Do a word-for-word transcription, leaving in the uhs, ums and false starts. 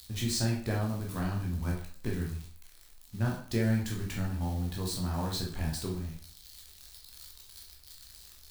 Then she sank down on the ground and wept bitterly, not daring to return home until some hours had passed away.